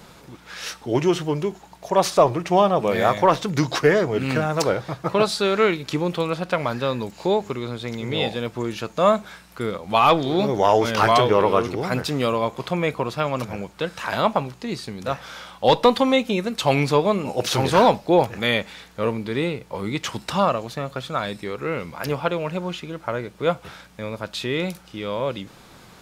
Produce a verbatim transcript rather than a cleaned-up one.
오지오스 본도 코러스 사운드를 좋아하나 봐요. 네. 야 코러스 좀 넣고 해 뭐 이렇게 음. 하나 봐요. 코러스를 기본 톤으로 살짝 만져 놓고 그리고 선생님이 어. 예전에 보여주셨던 그 와우 와우 네, 반쯤 와우, 열어가지고 반쯤 네. 열어갖고 톤 메이커로 사용하는 네. 방법들 다양한 방법들이 있습니다. 네. 어떤 톤 메이킹이든 정석은 없습니다. 정석은 없고 네. 네 여러분들이 어, 이게 좋다라고 생각하시는 아이디어를 많이 활용을 해보시길 바라겠고요. 네, 오늘 같이 기어 리뷰